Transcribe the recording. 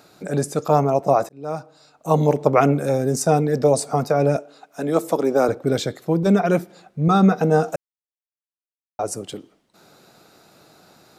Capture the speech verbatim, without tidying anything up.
الاستقامة على طاعة الله أمر طبعا الإنسان يدعو الله سبحانه وتعالى أن يوفق لذلك بلا شك. فودنا نعرف ما معنى عز وجل.